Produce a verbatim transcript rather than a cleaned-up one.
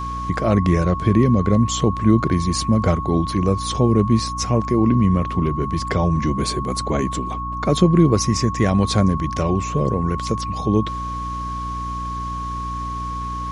კარგი არაფერია, მაგრამ მსოფლიო კრიზისმა გარკვეულწილად ცხოვრების ცალკეული მიმართულებების გაუმჯობესებაც გვაიძულა. კაცობრიობას ისეთი ამოცანები დაუსვა, რომლებსაც მხოლოდ